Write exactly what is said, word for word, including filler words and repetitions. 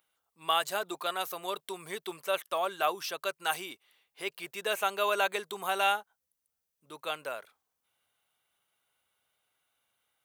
माझ्या दुकानासमोर तुम्ही तुमचा स्टॉल लावू शकत नाही हे कितीदा सांगावं लागेल तुम्हाला? दुकानदार